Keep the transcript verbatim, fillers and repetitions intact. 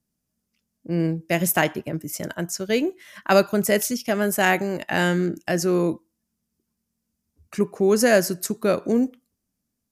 mh, Peristaltik ein bisschen anzuregen. Aber grundsätzlich kann man sagen, ähm, also Glucose, also Zucker und